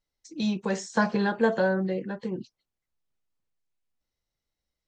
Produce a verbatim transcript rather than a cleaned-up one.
y pues saquen la plata de donde la tengan.